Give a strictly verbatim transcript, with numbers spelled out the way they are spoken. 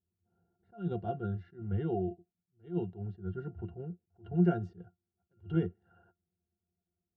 上一个版本是没有没有东西的，就是普通普通战旗。不对，